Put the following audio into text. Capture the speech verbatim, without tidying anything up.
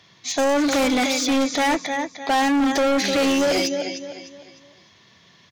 Sur de la ciudad van dos ríos.